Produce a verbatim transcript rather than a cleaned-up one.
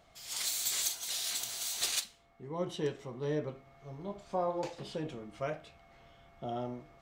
You won't see it from there, but I'm not far off the centre in fact. Um,